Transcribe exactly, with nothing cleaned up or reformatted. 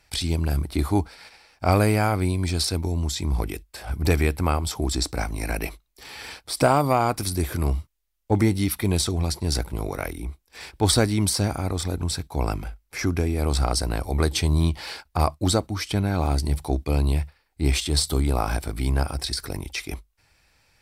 příjemném tichu, ale já vím, že sebou musím hodit. V devět mám schůzi správní rady. Vstávat, vzdychnu. Obě dívky nesouhlasně zakňourají. Posadím se a rozhlednu se kolem. Všude je rozházené oblečení a u zapuštěné lázně v koupelně ještě stojí láhev vína a tři skleničky.